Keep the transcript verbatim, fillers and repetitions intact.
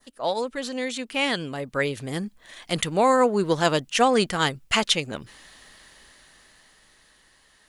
Take all the prisoners you can, my brave men, and tomorrow we will have a jolly time patching them.